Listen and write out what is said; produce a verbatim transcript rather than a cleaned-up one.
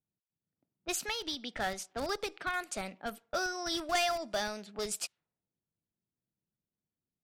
This may be because the lipid content of early whale bones was